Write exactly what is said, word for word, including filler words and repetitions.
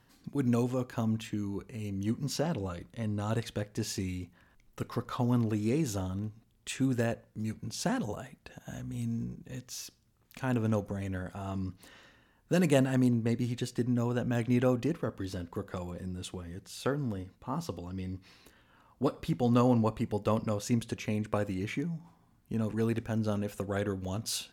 Would Nova come to a mutant satellite and not expect to see the Krakoan liaison to that mutant satellite? I mean, it's kind of a no-brainer. Um, then again, I mean, maybe he just didn't know that Magneto did represent Krakoa in this way. It's certainly possible. I mean, what people know and what people don't know seems to change by the issue. You know, it really depends on if the writer wants